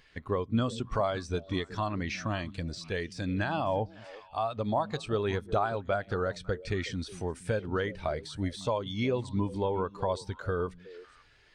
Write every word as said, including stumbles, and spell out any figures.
growth. No surprise that the economy shrank in the States. And now uh, the markets really have dialed back their expectations for Fed rate hikes. We saw yields move lower across the curve.